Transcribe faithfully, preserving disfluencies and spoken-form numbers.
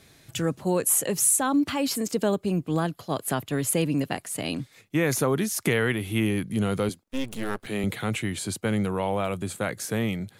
After reports of some patients developing blood clots after receiving the vaccine. Yeah, so it is scary to hear, you know, those big European countries suspending the rollout of this vaccine.